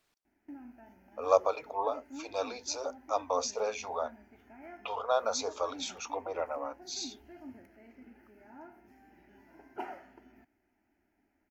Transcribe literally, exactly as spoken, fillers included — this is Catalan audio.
La pel·lícula finalitza amb els tres jugant, tornant a ser feliços com eren abans.